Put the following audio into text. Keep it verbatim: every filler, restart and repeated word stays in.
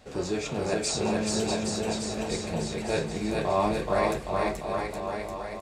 Position of that synapse, it can cut you off right, right, right, right, right.